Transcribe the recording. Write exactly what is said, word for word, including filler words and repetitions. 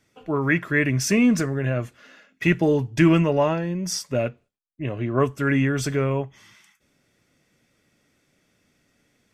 we're recreating scenes, and we're going to have people doing the lines that, you know, he wrote thirty years ago.